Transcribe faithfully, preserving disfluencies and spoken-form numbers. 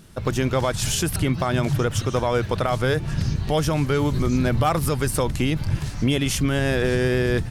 Podziękować wszystkim paniom, które przygotowały potrawy. Poziom był bardzo wysoki. Mieliśmy